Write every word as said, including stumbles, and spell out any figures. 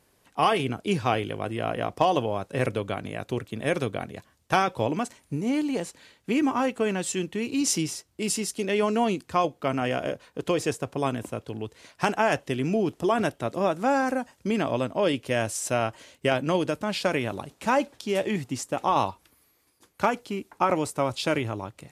aina ihailevat ja, ja palvoavat Erdogania, Turkin Erdogania. Tämä kolmas. Neljäs. Viime aikoina syntyi ISIS. ISISkin ei ole noin kaukana ja toisesta planeetasta tullut. Hän ajatteli, muut planeetat ovat väärä, minä olen oikeassa ja noudatan sharia-lakia. Kaikkia yhdistä A. Kaikki arvostavat sharia-lakia.